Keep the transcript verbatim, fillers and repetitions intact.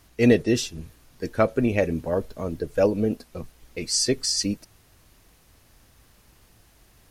In addition, the company had embarked on development of a six-seat